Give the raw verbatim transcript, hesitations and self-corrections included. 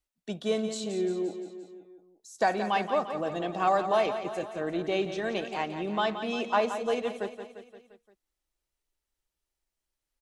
begin to study my book, Live an Empowered Life. It's a thirty day journey, and you might be isolated for